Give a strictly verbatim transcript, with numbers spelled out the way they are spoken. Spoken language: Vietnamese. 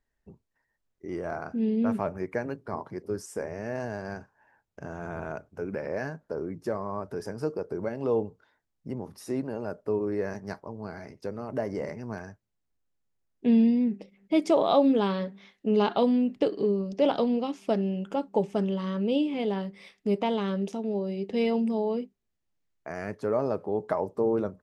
Thì à, đa Ừ. phần thì các nước ngọt thì tôi sẽ à, tự đẻ, tự cho, tự sản xuất và tự bán luôn. Với một xíu nữa là tôi à, nhập ở ngoài cho nó đa dạng ấy mà. Ừ. Thế chỗ ông là là ông tự, tức là ông góp phần, góp cổ phần làm ấy, hay là người ta làm xong rồi thuê ông thôi? À chỗ đó là của cậu tôi làm